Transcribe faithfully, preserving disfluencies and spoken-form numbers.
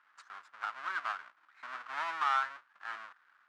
So, so have a way about it. He would go online and